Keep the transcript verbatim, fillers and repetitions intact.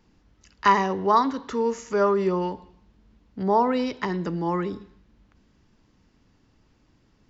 I want to feel you more and more.